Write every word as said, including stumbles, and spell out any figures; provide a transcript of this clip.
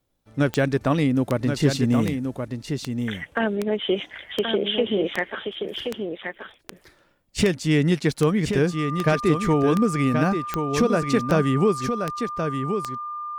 我讲的当然，我挂点谢谢你，我挂点谢谢你。啊，没关系，谢谢谢谢你采访，谢谢谢谢你采访。前几年就做一个的，看得出我们这个人呢，出来接大位我是，出来接大位我是。